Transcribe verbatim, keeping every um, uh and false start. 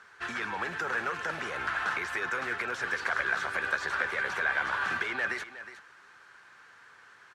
Y el momento Renault también. Este otoño que no se te escapen las ofertas especiales de la gama. Ven a des...